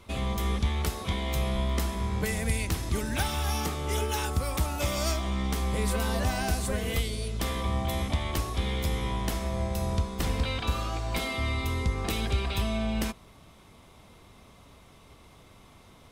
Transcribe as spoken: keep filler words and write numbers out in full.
Baby, your love, your love, your love is right as rain.